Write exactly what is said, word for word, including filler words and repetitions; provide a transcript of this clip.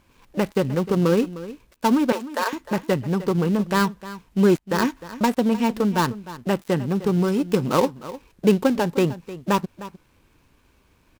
đạt chuẩn nông thôn mới, sáu mươi bảy xã đạt chuẩn nông thôn mới nâng cao, mười xã, ba trăm lẻ hai thôn bản đạt chuẩn nông thôn mới kiểu mẫu. Bình quân toàn tỉnh đạt